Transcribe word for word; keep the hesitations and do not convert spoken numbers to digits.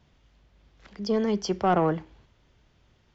где найти пароль